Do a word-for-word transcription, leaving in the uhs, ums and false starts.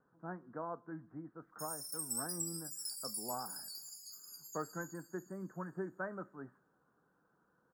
thank God, through Jesus Christ, a reign of life. First Corinthians fifteen twenty-two famously